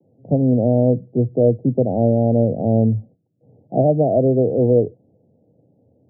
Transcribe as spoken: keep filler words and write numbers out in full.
coming up. Just uh, keep an eye on it. Um, I have my editor over